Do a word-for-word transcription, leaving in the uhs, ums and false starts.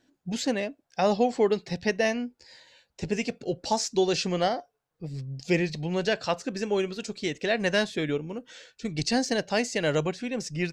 Bu sene Al Horford'un tepeden tepedeki o pas dolaşımına verir, bulunacağı katkı bizim oyunumuzu çok iyi etkiler. Neden söylüyorum bunu? Çünkü geçen sene Tyson'a Robert Williams girdi.